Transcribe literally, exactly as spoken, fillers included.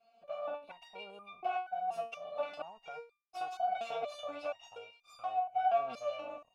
So it's one of my favorite stories, actually. So when I was a